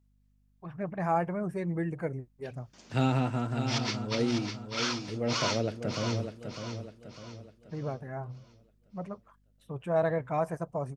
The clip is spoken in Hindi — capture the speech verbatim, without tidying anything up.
उसने अपने हार्ट में उसे इनबिल्ड कर लिया था। हाँ हाँ हाँ हाँ हाँ हाँ, वही वही बड़ा तगड़ा लगता था वो। सही बात है यार। मतलब सोचो यार, अगर काश ऐसा पॉसिबल